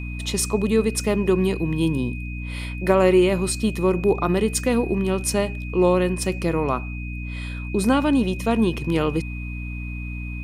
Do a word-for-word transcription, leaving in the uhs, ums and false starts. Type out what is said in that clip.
v Českobudějovickém domě umění. Galerie hostí tvorbu amerického umělce Lawrence Carrolla. Uznávaný výtvarník měl